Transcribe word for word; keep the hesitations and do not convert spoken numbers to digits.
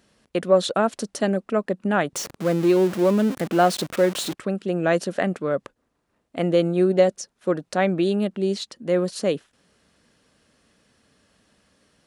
It was after ten o'clock at night when the old woman at last approached the twinkling lights of Antwerp, and they knew that, for the time being at least, they were safe.